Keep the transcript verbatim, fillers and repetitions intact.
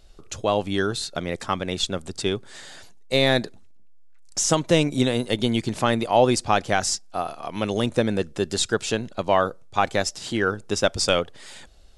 twelve years. I mean, a combination of the two. And something, you know, again, you can find the, all these podcasts. Uh, I'm going to link them in the, the description of our podcast here, this episode.